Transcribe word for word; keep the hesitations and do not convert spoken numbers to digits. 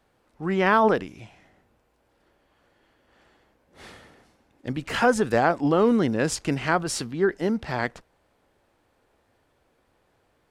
reality. And because of that, loneliness can have a severe impact